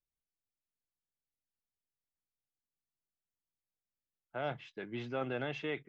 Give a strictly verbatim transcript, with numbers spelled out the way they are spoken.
Ha işte vicdan denen şey